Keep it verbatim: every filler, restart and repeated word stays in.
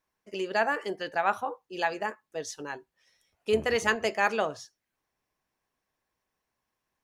equilibrada entre el trabajo y la vida personal. Qué interesante, Carlos.